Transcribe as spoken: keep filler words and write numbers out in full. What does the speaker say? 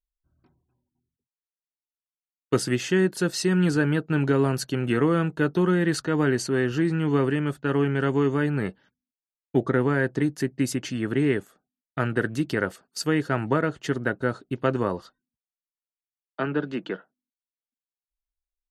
Посвящается всем незаметным голландским героям, которые рисковали своей жизнью во время Второй мировой войны, укрывая тридцать тысяч евреев, андердикеров, в своих амбарах, чердаках и подвалах. Андердикер